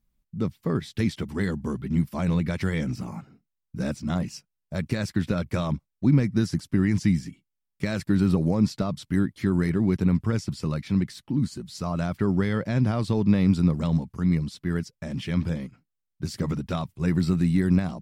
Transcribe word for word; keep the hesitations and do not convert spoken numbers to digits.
The first taste of rare bourbon you finally got your hands on. That's nice. At Caskers dot com, we make this experience easy. Caskers is a one-stop spirit curator with an impressive selection of exclusive, sought-after, rare, and household names in the realm of premium spirits and champagne. Discover the top flavors of the year now